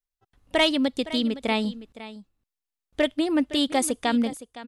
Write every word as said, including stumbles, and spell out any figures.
ប្រិយមិត្តជាទីមេត្រីព្រឹកនេះមន្ទីរកសិកម្ម